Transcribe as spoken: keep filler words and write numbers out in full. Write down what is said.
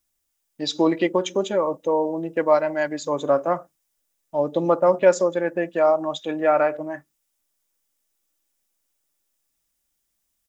School की कुछ कुछ, तो उन्हीं के बारे में अभी सोच रहा था। और तुम बताओ क्या सोच रहे थे, क्या नॉस्टैल्जिया आ रहा है तुम्हें?